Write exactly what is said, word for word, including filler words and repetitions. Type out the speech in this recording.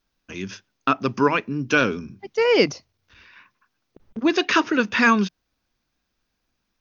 at the Brighton Dome. I did. With a couple of pounds